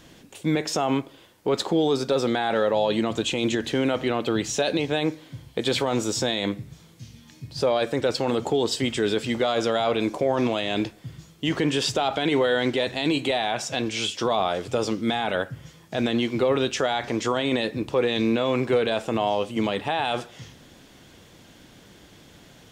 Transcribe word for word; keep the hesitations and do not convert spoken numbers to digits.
mix them. What's cool is it doesn't matter at all. You don't have to change your tune up, you don't have to reset anything. It just runs the same. So I think that's one of the coolest features. If you guys are out in corn land, you can just stop anywhere and get any gas and just drive. It doesn't matter. And then you can go to the track and drain it and put in known good ethanol if you might have.